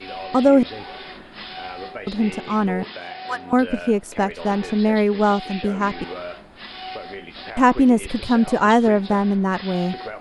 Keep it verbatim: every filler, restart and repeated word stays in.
Although he told him to honor, what more could he expect than to marry wealth and be happy? Happiness could come to either of them in that way.